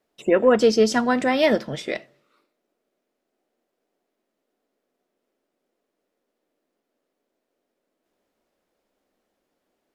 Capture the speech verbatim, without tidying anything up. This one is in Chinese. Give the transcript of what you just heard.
学过这些相关专业的同学。